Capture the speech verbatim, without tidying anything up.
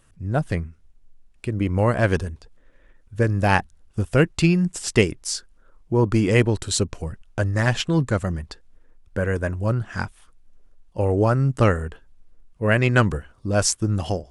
Nothing can be more evident than that the thirteen states will be able to support a national government better than one half, or one third, or any number less than the whole.